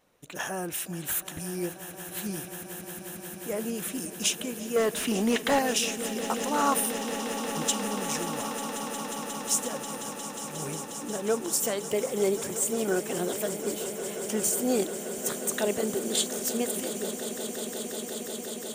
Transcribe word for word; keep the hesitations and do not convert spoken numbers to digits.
الحال في ملف كبير فيه يعني فيه إشكاليات، فيه نقاش، فيه أطراف نجيو نجوها. مستعدة المهم لا مستعدة لأنني ثلاث سنين ولا كان هذا ثلاث سنين تقريبا درنا شي ثلاثمية